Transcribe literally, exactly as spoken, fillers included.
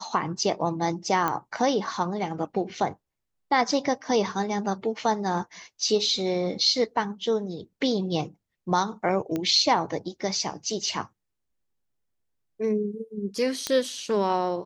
环节我们叫可以衡量的部分。那这个可以衡量的部分呢，其实是帮助你避免忙而无效的一个小技巧。嗯，就是说